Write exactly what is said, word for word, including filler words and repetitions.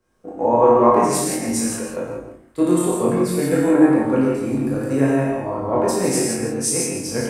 और वापस इसमें इंसर्ट करता हूँ। तो दोस्तों अभी इस प्रिंटर को मैंने प्रॉपर्ली क्लीन कर दिया है और वापस मैं इसे अंदर से इंसर्ट